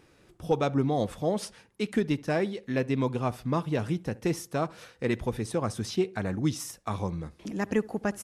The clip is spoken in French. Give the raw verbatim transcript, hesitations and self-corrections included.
probablement en France, et que détaille la démographe Maria Rita Testa. Elle est professeure associée à la Luiss à Rome.